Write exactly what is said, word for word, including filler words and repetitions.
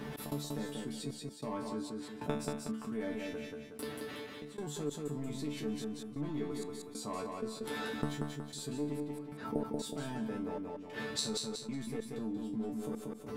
steps with synthesizers and creation. It's also for musicians familiar with synthesizers to solidify, expand their knowledge, so use their tools more fully.